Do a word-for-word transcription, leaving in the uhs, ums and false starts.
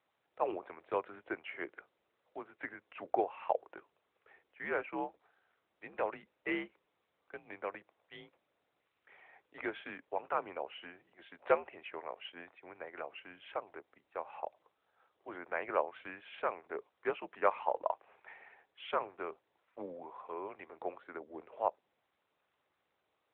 但我怎么知道这是正确的，或者这个足够好的？举例来说，领导力 A 跟领导力 B， 一个是王大明老师，一个是张田雄老师，请问哪一个老师上的比较好？或者哪一个老师上的，不要说比较好啦，上的符合你们公司的文化？